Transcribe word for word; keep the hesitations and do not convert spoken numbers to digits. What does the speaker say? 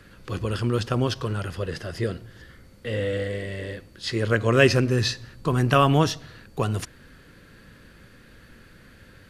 Pues por ejemplo estamos con la reforestación. Eh, si recordáis, antes comentábamos cuando